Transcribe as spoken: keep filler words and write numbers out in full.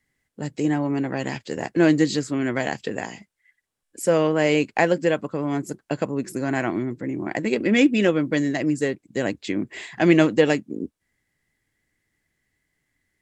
Latina women are right after that. No, Indigenous women are right after that. So like I looked it up a couple months, a couple weeks ago, and I don't remember anymore. I think it, it may be November, and then that means that they're like June. I mean, no, they're like